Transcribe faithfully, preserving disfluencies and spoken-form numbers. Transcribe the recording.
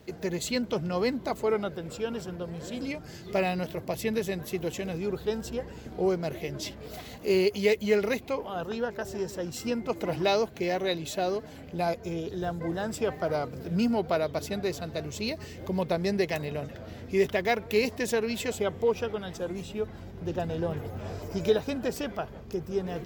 trescientos noventa fueron atenciones en domicilio para nuestros pacientes en situaciones de urgencia o emergencia. Eh, y, y el resto, arriba casi de seiscientos traslados que ha realizado la, eh, la ambulancia para, mismo para pacientes de Santa Lucía, como también de Canelones. Y destacar que este servicio se apoya con el servicio de Canelones. Y que la gente sepa que tiene aquí